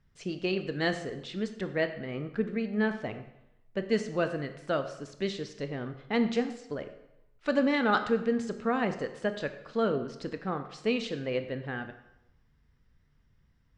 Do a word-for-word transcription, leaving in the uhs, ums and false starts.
As he gave the message, Mister Redmain could read nothing, but this wasn't itself suspicious to him, and justly, for the man ought to have been surprised at such a close to the conversation they had been having.